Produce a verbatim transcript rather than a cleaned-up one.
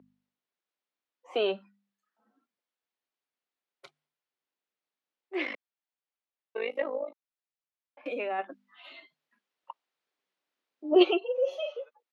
Sí. Tuviste mucho que llegar.